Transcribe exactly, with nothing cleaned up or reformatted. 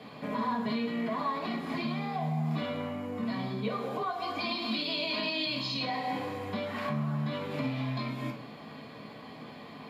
Обретает свет на любовь девичья.